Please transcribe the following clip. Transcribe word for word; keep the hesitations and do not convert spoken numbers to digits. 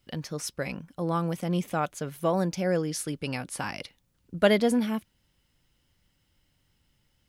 until spring, along with any thoughts of voluntarily sleeping outside. But it doesn't have